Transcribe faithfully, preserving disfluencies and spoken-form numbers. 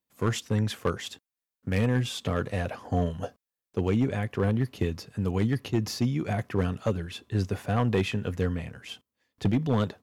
First things first, manners start at home. The way you act around your kids and the way your kids see you act around others is the foundation of their manners. To be blunt,